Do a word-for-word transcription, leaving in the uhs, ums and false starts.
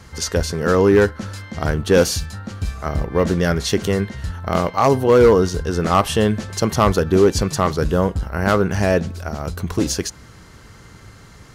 discussing earlier. I'm just uh, rubbing down the chicken. Uh, olive oil is, is an option. Sometimes I do it, sometimes I don't. I haven't had uh, complete success